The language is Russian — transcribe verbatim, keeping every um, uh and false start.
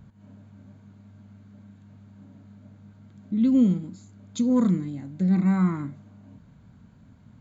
люмус черная дыра